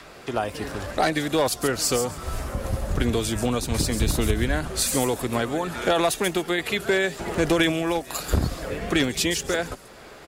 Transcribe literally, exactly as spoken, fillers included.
La echipă. La individual sper să prind o zi bună, să mă simt destul de bine, să fie un loc cât mai bun. Iar la sprintul pe echipe ne dorim un loc primul cincisprezece.